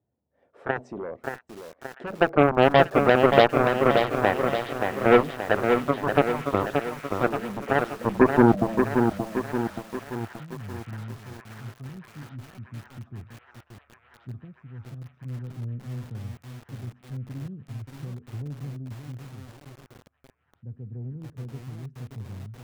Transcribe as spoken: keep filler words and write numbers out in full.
Fraților, chiar dacă un om ar putea vreodată un vreodată mai rău, dar nu îl duc să ne ridicar să bătul, bătul, bătul, bătul. Dacă vreunul crede că este ceva,